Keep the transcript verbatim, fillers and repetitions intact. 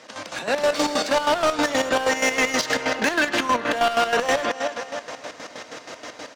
है रूठा मेरा इश्क दिल टूटा रे।